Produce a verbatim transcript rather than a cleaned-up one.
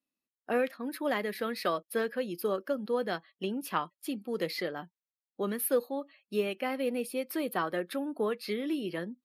而腾出来的双手则可以做更多的灵巧进步的事了。我们似乎也该为那些最早的中国直立人